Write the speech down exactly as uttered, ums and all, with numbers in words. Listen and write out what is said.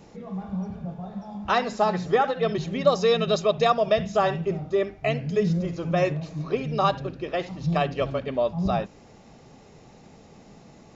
Eines Tages werdet ihr mich wiedersehen und das wird der Moment sein, in dem endlich diese Welt Frieden hat und Gerechtigkeit hier für immer sein.